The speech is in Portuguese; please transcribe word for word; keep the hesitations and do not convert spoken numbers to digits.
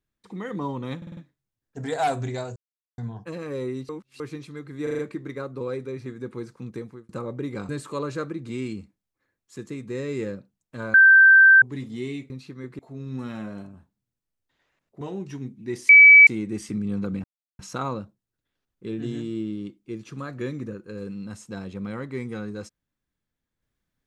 com meu irmão, né? Ah, obrigado, irmão. É, e tipo, a gente meio que via que brigar dói, daí depois com o tempo eu tava brigando. Na escola já briguei. Pra você ter ideia, uh, eu briguei, a gente meio que com uma... com um de um desse, desse menino da minha sala, ele, uhum. ele tinha uma gangue da, uh, na cidade, a maior gangue ali da cidade.